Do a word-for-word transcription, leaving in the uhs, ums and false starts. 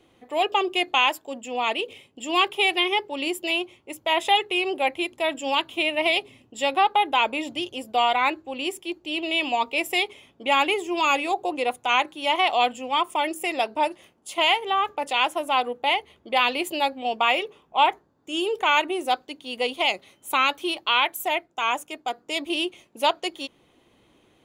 Petrol pump के पास कुछ जुआरी जुआ खेल रहे हैं। पुलिस ने स्पेशल टीम गठित कर जुआ खेल रहे जगह पर दाबिश दी। इस दौरान पुलिस की टीम ने मौके से बयालीस जुआरियों को गिरफ्तार किया है और जुआ फंड से लगभग छः लाख पचास हज़ार रुपये, बयालीस नग मोबाइल और तीन कार भी जब्त की गई है। साथ ही आठ सेट ताश के पत्ते भी जब्त की